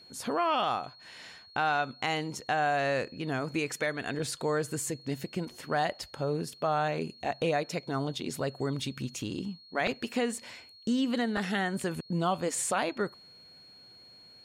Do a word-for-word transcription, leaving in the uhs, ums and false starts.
Hurrah! Um, and, uh, you know, the experiment underscores the significant threat posed by uh, A I technologies like WormGPT, right? Because even in the hands of novice cyber